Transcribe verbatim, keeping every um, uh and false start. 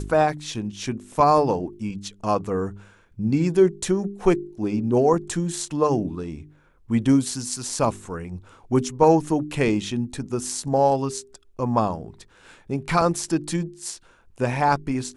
factions should follow each other, neither too quickly nor too slowly, reduces the suffering which both occasion to the smallest amount, and constitutes the happiest